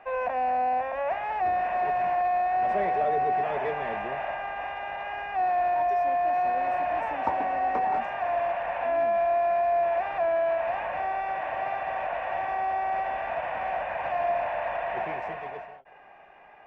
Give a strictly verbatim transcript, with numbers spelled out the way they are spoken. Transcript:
Ma sai che Claudio Buchinale che è in mezzo? Ma ci sono questi, dove si presta vicino alle ragazze. E quindi senti che